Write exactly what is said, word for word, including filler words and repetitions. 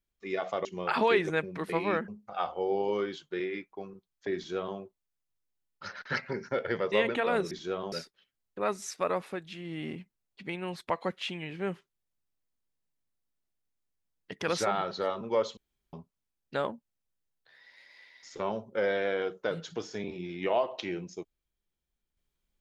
E a farofa arroz, né? Por bacon, favor. Arroz, bacon, feijão. Tem aquelas, feijão, né? Aquelas farofas de... que vem nos pacotinhos, viu? Aquelas já, são... já. Não gosto muito. Não? São, é, tipo assim, nhoque, não sei.